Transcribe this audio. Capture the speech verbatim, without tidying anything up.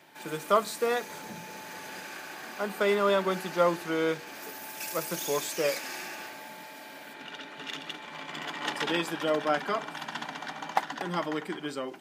to the third step, and finally I'm going to drill through with the fourth step. So raise the drill back up and have a look at the result.